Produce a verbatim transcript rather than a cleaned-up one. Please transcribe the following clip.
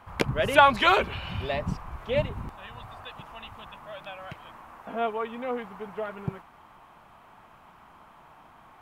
Ready? Sounds good. Let's get it. So who wants to slip you twenty quid to throw in that direction? Uh, well, you know who's been driving in the